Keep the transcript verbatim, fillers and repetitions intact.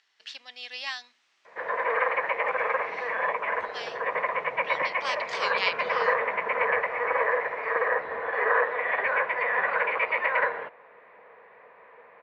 พิมพ์วันนี้หรือยังทำไมเรื่องนั้นกลายเป็นข่าวใหญ่ไปแล้ว